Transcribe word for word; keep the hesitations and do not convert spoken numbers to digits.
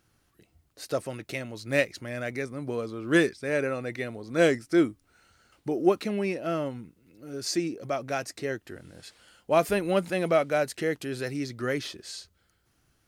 Stuff on the camels' necks, man. I guess them boys was rich. They had it on their camels' necks too. But what can we um, uh, see about God's character in this? Well, I think one thing about God's character is that he's gracious.